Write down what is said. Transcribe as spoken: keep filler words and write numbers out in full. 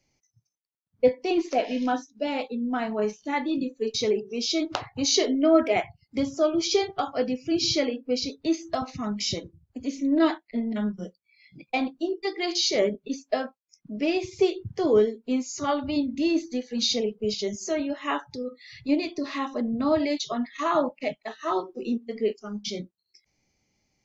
The things that we must bear in mind while studying differential equation, you should know that the solution of a differential equation is a function. It is not a number. And integration is a basic tool in solving these differential equations. So you have to, you need to have a knowledge on how, how to integrate function.